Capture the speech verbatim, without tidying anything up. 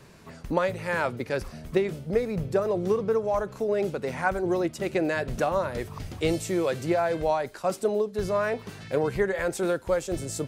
might have, because they've maybe done a little bit of water cooling, but they haven't really taken that dive into a D I Y custom loop design. And we're here to answer their questions and support